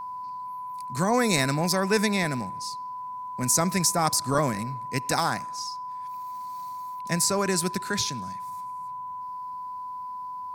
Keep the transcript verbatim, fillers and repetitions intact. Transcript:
Growing animals are living animals. When something stops growing, it dies. And so it is with the Christian life.